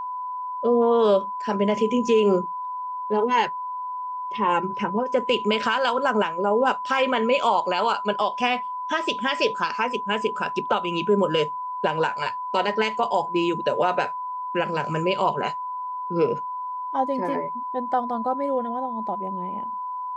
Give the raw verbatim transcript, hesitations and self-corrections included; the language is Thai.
เออทำเป็นอาทิตย์จริงๆแล้วแบบถามถามว่าจะติดไหมคะแล้วหลังๆแล้วแบบไพ่มันไม่ออกแล้วอะมันออกแค่ห้าสิบ ห้าสิบค่ะห้าสิบ ห้าสิบค่ะกิ๊บตอบอย่างงี้ไปหมดเลยหลังๆอะตอนแรกๆก็ออกดีอยู่แต่ว่าแบบหลังๆมันไม่ออกแล้วเออเอาจใช่ริงๆเป็นตองตองก็ไม่รู้นะว่าตองจะตอบยังไงอะ